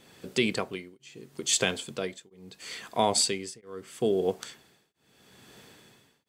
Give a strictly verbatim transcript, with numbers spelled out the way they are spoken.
D W, which which stands for data wind, R C zero four.